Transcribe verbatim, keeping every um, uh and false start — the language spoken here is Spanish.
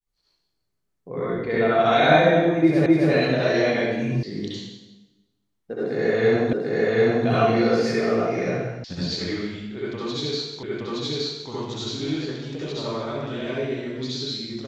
Porque la paga es muy diferente allá que aquí. Sí. Es un, es un cambio del cielo a la tierra. En serio, y pero entonces, pero entonces, cuando tú estuviste aquí, te los trabajaron allá y ellos pudiste seguir